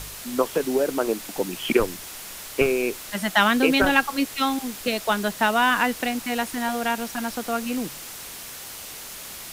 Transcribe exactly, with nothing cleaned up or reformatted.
no se duerman en tu comisión. Eh, ¿Se estaban durmiendo esa, en la comisión que cuando estaba al frente de la senadora Rosana Soto Aguilú?